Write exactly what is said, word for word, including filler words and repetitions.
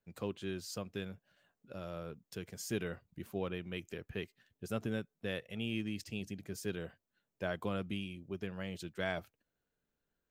and coaches something uh, to consider before they make their pick. There's nothing that, that any of these teams need to consider that are going to be within range to draft